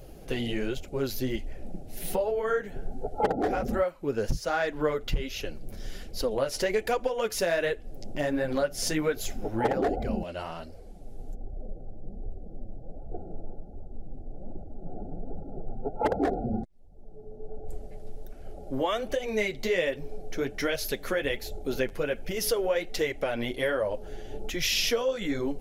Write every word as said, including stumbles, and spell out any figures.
they used was the forward katra with a side rotation. So let's take a couple looks at it, and then let's see what's really going on. One thing they did to address the critics was they put a piece of white tape on the arrow to show you